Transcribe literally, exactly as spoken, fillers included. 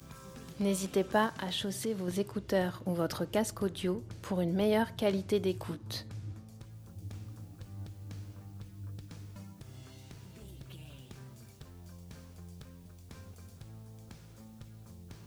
N'hésitez pas à chausser vos écouteurs ou votre casque audio pour une meilleure qualité d'écoute.